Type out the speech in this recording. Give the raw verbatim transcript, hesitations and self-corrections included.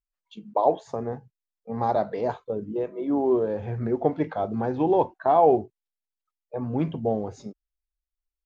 de balsa, né? Em mar aberto ali é meio, é meio complicado, mas o local é muito bom, assim.